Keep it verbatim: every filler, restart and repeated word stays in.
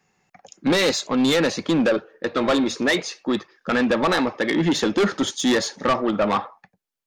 Mees on nii enesekindel, et on valmis näitsikuid ka nende vanematega ühiselt õhtust süües rahuldama.